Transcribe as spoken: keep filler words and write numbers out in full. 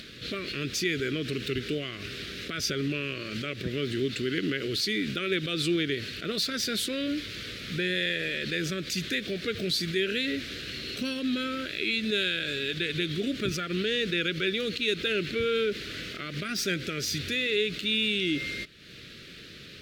pan entier de notre territoire, pas seulement dans la province du Haut-Touélé, mais aussi dans les Bas-Ouélé. Alors ça, ce sont des, des entités qu'on peut considérer comme une, des, des groupes armés, des rébellions qui étaient un peu à basse intensité et qui